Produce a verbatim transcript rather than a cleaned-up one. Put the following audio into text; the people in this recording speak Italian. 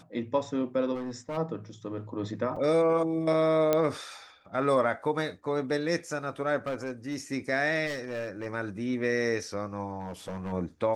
Il posto più bello dove sei stato, giusto per curiosità? Uh, allora, come, come bellezza naturale paesaggistica è, eh, le Maldive sono, sono il top.